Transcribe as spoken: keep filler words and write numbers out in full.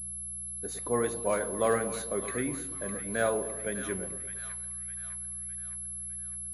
The score is by Lawrence O'Keefe and Nell Benjamin.